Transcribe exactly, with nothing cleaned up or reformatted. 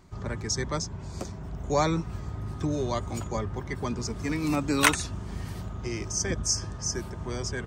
para que sepas cuál tubo va con cuál, porque cuando se tienen más de dos eh, sets se te puede hacer